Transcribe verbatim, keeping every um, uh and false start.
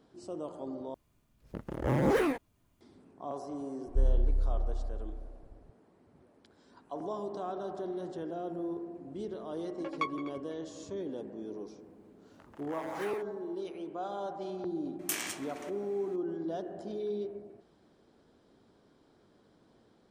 Sadakallah. Aziz, değerli kardeşlerim, Allah-u Teala Celle Celaluhu bir ayet-i kerimede şöyle buyurur: وَقُلْ لِعِبَادِي يَقُولُ الَّتِي